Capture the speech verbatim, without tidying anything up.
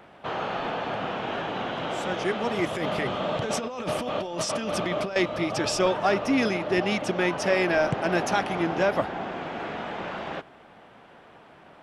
So Jim, what are you thinking? There's a lot of football still to be played, Peter, so ideally they need to maintain a, an attacking endeavour.